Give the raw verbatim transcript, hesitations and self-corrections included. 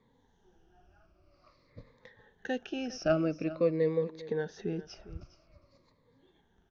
какие самые прикольные мультики на свете